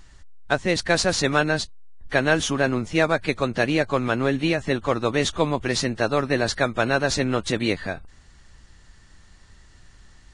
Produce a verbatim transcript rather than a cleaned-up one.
Hace escasas semanas, Canal Sur anunciaba que contaría con Manuel Díaz el cordobés como presentador de las campanadas en Nochevieja.